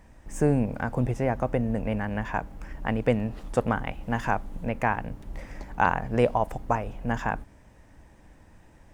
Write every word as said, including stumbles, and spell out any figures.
ซึ่งคุณพิชยาก็เป็นหนึ่งในนั้นนะครับอันนี้เป็นจดหมายนะครับในการเลย์ออฟออกไปนะครับ